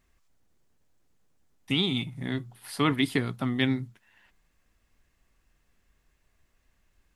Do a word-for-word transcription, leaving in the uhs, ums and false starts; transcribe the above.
Sí, eh, súper brígido también.